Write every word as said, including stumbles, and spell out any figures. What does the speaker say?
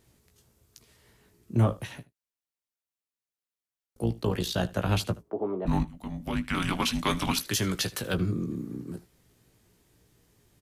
No, kulttuurissa, että rahasta puhuminen on vaikea ja varsin kantavat kysymykset.